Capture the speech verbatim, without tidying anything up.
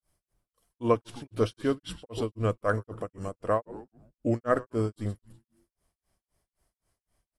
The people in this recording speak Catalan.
L'explotació disposa d'una tanca perimetral, un arc de desinfiltració